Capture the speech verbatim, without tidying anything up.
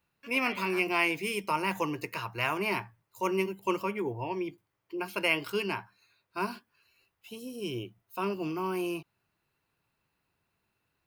นี่มันพังยังไงพี่ตอนแรกคนมันจะกลับแล้วเนี่ยคนยังคนเขาอยู่เพราะว่ามีนักแสดงขึ้นอะฮะพี่ฟังผมหน่อย